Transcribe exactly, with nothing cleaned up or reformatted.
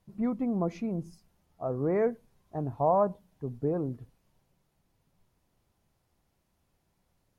Computing machines are rare and hard to build.